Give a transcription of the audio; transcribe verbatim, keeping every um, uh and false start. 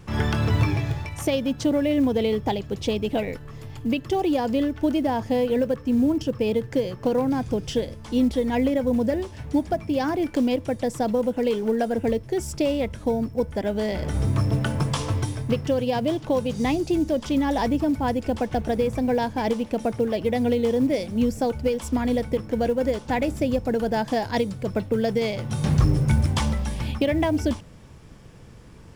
செய்திச் சுருளில் முதலில் தலைப்புச் செய்திகள். விக்டோரியாவில் புதிதாக எழுபத்தி மூன்று பேருக்கு கொரோனா தொற்று. இன்று நள்ளிரவு முதல் முப்பத்தி ஆறிற்கு மேற்பட்ட சபபுகளில் உள்ளவர்களுக்கு ஸ்டே அட் ஹோம் உத்தரவு. விக்டோரியாவில் கோவிட் நைன்டீன் தொற்றினால் அதிகம் பாதிக்கப்பட்ட பிரதேசங்களாக அறிவிக்கப்பட்டுள்ள இடங்களிலிருந்து நியூ சவுத் வேல்ஸ் மாநிலத்திற்கு வருவது தடை செய்யப்படுவதாக அறிவிக்கப்பட்டுள்ளது. இரண்டாம் சுற்று